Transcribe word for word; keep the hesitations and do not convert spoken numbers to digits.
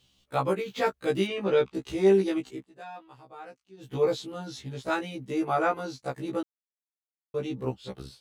کبڈی چھےٚ اکھ قدیم رٲبطہٕ کھیل ییٚمِچ ابتدا مہابھارت کِس دورس منٛز ہندوستانی دیومالا منٛز تقریباً ژور ہتھ ؤری برٛونٛہہ سپٕز۔